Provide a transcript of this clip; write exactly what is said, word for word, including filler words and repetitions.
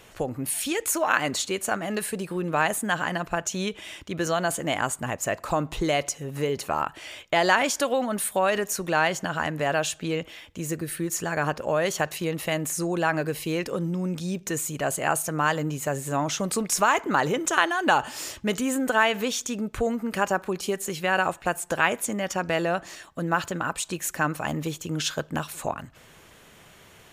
Punkten. vier zu eins steht es am Ende für die Grün-Weißen nach einer Partie, die besonders in der ersten Halbzeit komplett wild war. Erleichterung und Freude zugleich nach einem Werder-Spiel. Diese Gefühlslage hat euch, hat vielen Fans so lange gefehlt und nun gibt es sie das erste Mal in dieser Saison, schon zum zweiten Mal hintereinander. Mit diesen drei wichtigen Punkten katapultiert sich Werder auf Platz dreizehn der Tabelle und macht im Abstiegskampf einen wichtigen Schritt nach vorn.